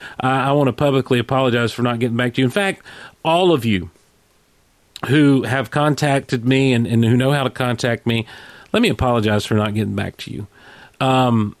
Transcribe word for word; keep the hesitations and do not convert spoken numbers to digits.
I, I want to publicly apologize for not getting back to you. In fact, all of you who have contacted me and, and who know how to contact me, let me apologize for not getting back to you. Um,